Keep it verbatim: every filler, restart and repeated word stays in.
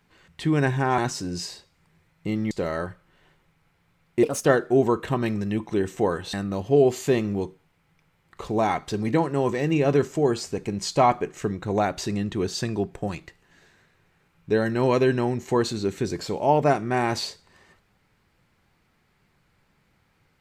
two and a half masses in your star, it'll start overcoming the nuclear force, and the whole thing will collapse. And we don't know of any other force that can stop it from collapsing into a single point. There are no other known forces of physics. So all that mass